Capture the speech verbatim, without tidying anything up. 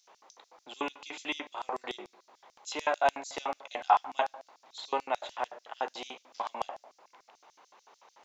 Zulkifli Baharudin, Chia Ann Siang, and Ahmad Sonaj Haji Muhammad.